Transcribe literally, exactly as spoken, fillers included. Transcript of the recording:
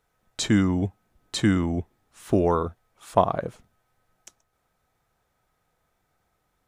two, two, four, five.